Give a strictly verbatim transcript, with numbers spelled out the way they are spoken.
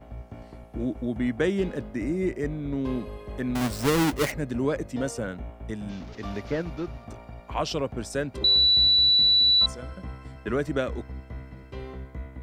و- وبيبين قد ايه انه انه ازاي احنا دلوقتي مثلا ال- اللي كان ضد عشرة بالمية سنة دلوقتي بقى